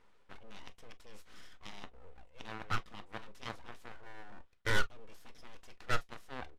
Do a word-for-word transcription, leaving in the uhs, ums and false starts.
in American volunteers also in the security corps before